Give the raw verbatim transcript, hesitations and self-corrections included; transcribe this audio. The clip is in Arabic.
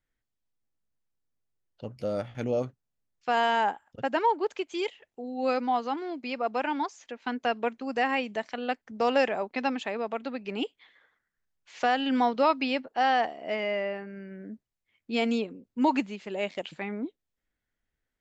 طب ده حلو قوي. ف... فده موجود كتير ومعظمه بيبقى برا مصر، فانت برضو ده هيدخلك دولار او كده، مش هيبقى برضو بالجنيه. فالموضوع بيبقى آم، يعني مجدي في الاخر، فاهمني؟